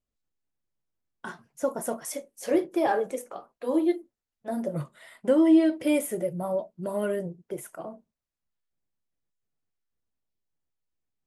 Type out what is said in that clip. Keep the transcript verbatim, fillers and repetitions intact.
あ、そうかそうか。せ、それってあれですか？どういう、なんだろう。どういうペースで回、回るんですか？